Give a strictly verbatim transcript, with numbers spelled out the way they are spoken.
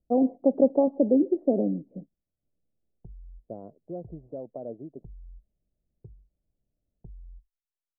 Então, tipo, a proposta é bem diferente. Tá. Tu assiste já o Parasita?